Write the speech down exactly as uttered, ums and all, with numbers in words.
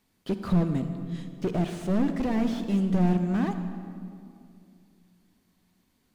gekommen, die erfolgreich in der Mathe